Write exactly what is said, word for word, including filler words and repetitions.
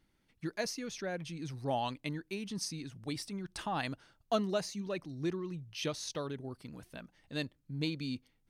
Your S E O strategy is wrong and your agency is wasting your time unless you like literally just started working with them. And then maybe